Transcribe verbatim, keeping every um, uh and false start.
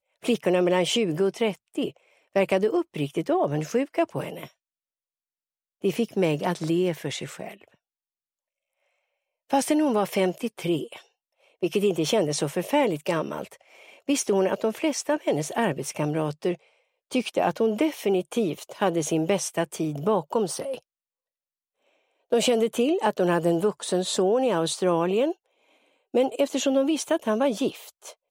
Flickorna mellan tjugo och trettio verkade uppriktigt avundsjuka på henne. Det fick Meg att le för sig själv. Fastän hon var femtiotre, vilket inte kändes så förfärligt gammalt, visste hon att de flesta av hennes arbetskamrater tyckte att hon definitivt hade sin bästa tid bakom sig. De kände till att hon hade en vuxen son i Australien, men eftersom de visste att han var gift